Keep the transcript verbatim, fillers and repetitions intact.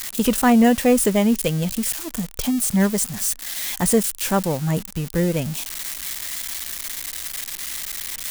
He could find no trace of anything, yet he felt a tense nervousness, as if trouble might be brooding.